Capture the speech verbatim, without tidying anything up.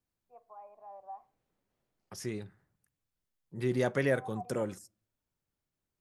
tiempo ahí, la verdad. Sí, yo iría a pelear con trolls.